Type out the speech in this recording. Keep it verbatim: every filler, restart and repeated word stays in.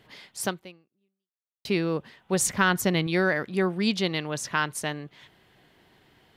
something to Wisconsin and your your region in Wisconsin.